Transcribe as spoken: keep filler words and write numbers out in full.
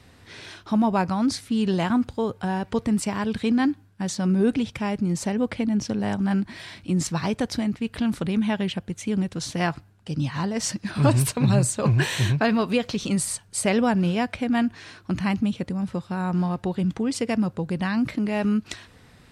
Haben aber ganz viel Lernpotenzial drinnen, also Möglichkeiten, ihn selber kennenzulernen, ihn weiterzuentwickeln. Von dem her ist eine Beziehung etwas sehr Geniales, mhm, mal so, mhm, weil wir wirklich ins selber näher kommen und heute mich hat einfach mal ein paar Impulse geben, ein paar Gedanken geben,